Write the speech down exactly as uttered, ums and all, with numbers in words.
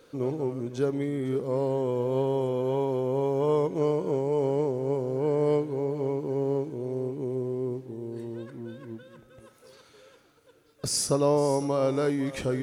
جميعا السلام عليك